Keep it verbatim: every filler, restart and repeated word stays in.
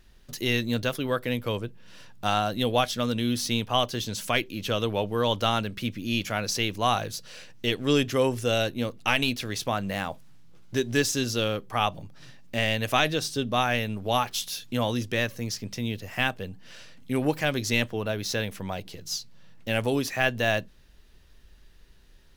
It, you know, definitely working in COVID, uh, you know, watching on the news, seeing politicians fight each other while we're all donned in P P E trying to save lives. It really drove the, you know, I need to respond now. Th- this is a problem. And if I just stood by and watched, you know, all these bad things continue to happen, you know, what kind of example would I be setting for my kids? And I've always had that